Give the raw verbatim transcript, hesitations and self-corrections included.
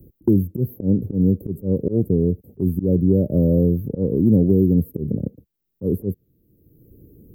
is different when your kids are older is the idea of, uh, you know, where you're going to stay the night. Right? So